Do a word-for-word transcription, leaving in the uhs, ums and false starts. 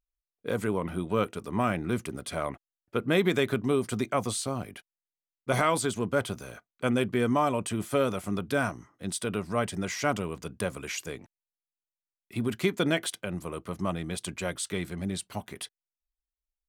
Everyone who worked at the mine lived in the town, but maybe they could move to the other side. The houses were better there, and they'd be a mile or two further from the dam, instead of right in the shadow of the devilish thing. He would keep the next envelope of money Mister Jaggs gave him in his pocket.